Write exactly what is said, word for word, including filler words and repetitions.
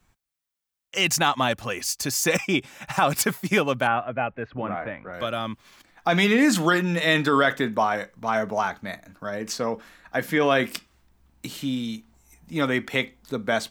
it's not my place to say how to feel about about this one right, thing. Right. But um, I mean, it is written and directed by by a black man, right? So I feel like he, you know, they picked the best